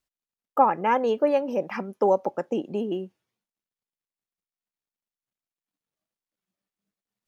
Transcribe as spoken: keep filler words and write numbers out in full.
ก่อนหน้านี้ก็ยังเห็นทำตัวปกติดี